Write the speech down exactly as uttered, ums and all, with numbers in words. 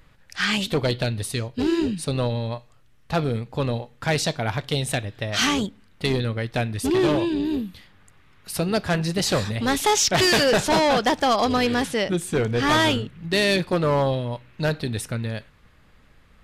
人がいたんですよ。はい、その多分この会社から派遣されて、はい、っていうのがいたんですけど、うんうん、そんな感じでしょうね。まさしくそうだと思います。ですよね。はい、でこのなんていうんですかね、